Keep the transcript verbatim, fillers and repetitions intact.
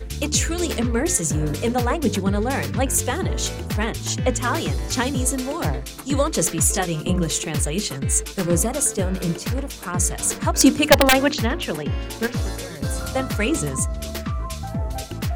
It truly immerses you in the language you want to learn, like Spanish, French, Italian, Chinese, and more. You won't just be studying English translations. The Rosetta Stone intuitive process helps you pick up a language naturally, first with words, then phrases,